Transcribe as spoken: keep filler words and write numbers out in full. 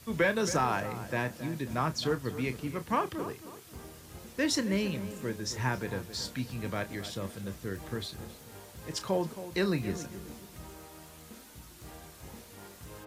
Who bet as I that you did not serve Rabbi Akiva properly? There's a name for this habit of speaking about yourself in the third person. It's called Iliism.